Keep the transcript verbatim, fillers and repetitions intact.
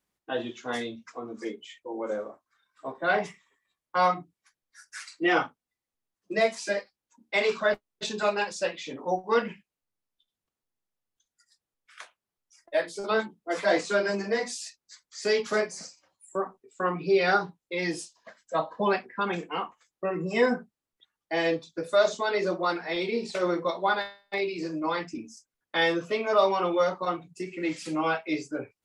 as you're training on the bench or whatever. Okay. Um, now, next set. Any questions on that section? All good? Excellent. Okay, so then the next sequence from, from here is a pulling coming up from here. And the first one is a one eighty. So we've got one eighties and nineties. And the thing that I want to work on particularly tonight is the